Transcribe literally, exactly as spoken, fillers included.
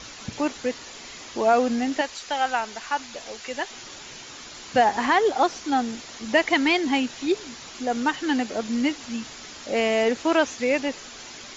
كوربريت او ان انت تشتغل عند حد او كده. فهل اصلا ده كمان هيفيد لما احنا نبقى بندي فرص ريادة